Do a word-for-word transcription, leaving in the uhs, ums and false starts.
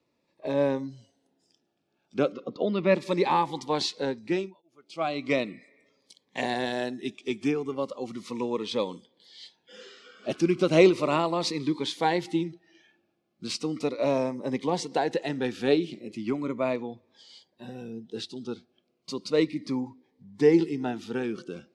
Uh, dat, het onderwerp van die avond was uh, Game Over, Try Again. En ik, ik deelde wat over de verloren zoon. En toen ik dat hele verhaal las in Lucas vijftien, er stond er, uh, en ik las het uit de N B V, uit de Jongerenbijbel, uh, daar stond er tot twee keer toe, deel in mijn vreugde.